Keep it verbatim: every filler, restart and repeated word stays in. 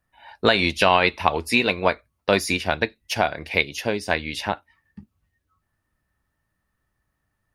例如在投資領域對市場的長期趨勢預測